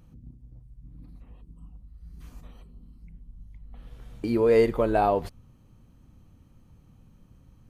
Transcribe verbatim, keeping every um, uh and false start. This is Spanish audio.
Y voy a ir con la opción